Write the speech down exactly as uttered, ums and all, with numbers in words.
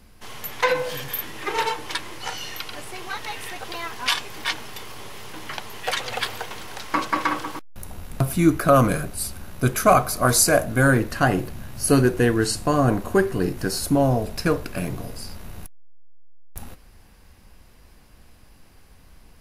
Let's see what makes the can. Oh. A few comments. The trucks are set very tight so that they respond quickly to small tilt angles.